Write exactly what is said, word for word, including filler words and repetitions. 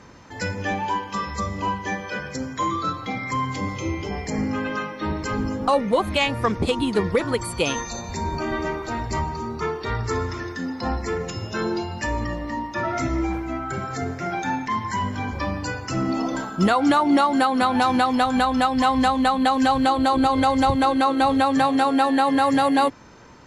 A Wolfgang from Piggy the Riblix game. No no no no no no no no no no no no no no no no no no no no no no no no no no no no no no no no.